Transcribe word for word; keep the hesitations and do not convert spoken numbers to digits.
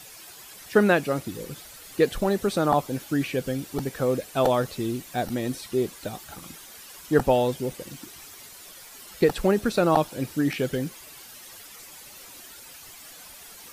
Trim that junk of yours. Get twenty percent off and free shipping with the code L R T at manscaped dot com. Your balls will thank you. Get twenty percent off and free shipping